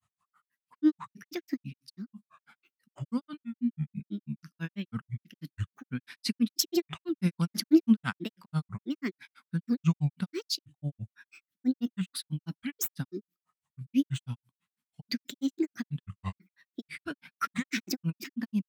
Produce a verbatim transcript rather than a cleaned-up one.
그럼 큰 작전이었죠. 그런 걸 여러분께서 자꾸 지금 시작 통 되거나 정리 정도는 안 될 거야 그러면 그 정도 하시고 본인의 가족성과 필요성 위해서 어떻게 생각하면 될까? 이거 그게 가족을 상당히